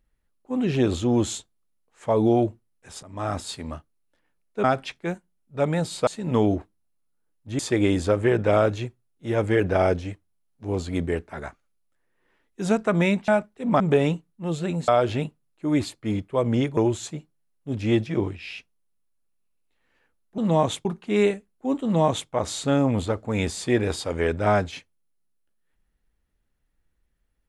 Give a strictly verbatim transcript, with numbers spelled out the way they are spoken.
Quando Jesus falou essa máxima, a prática da mensagem ensinou: dissereis a verdade e a verdade vos libertará. Exatamente a temática também nos mensagem que o Espírito Amigo trouxe no dia de hoje. Por nós, porque quando nós passamos a conhecer essa verdade,